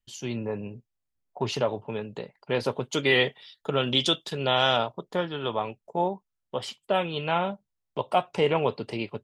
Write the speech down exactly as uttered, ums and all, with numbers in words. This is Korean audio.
수 있는 곳이라고 보면 돼. 그래서 그쪽에 그런 리조트나 호텔들도 많고, 뭐 식당이나 뭐 카페 이런 것도 되게 그-